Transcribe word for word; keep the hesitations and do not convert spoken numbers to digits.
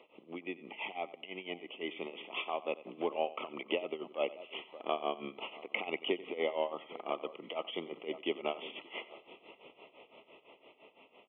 we didn't have any indication as to how that would all come together, but um, the kind of kids they are, uh, the production that they've given us,